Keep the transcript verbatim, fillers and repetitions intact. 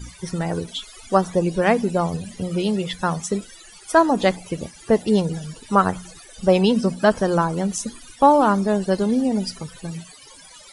His marriage was deliberated on in the English Council. Some objected that England might, by means of that alliance, fall under the dominion of Scotland.